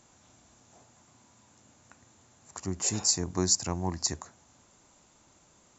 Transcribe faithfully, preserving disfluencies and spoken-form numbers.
включите быстро мультик